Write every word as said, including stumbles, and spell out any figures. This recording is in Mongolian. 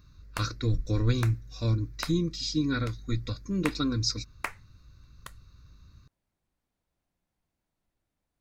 Ах дүү гурвын хооронд тийм гэхийн аргагүй дотн дулаан амьсгал